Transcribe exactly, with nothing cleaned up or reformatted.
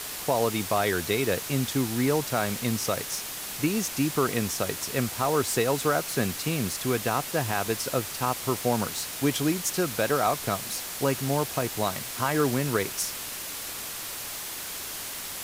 quality buyer data into real-time insights. These deeper insights empower sales reps and teams to adopt the habits of top performers, which leads to better outcomes, like more pipeline, higher win rates,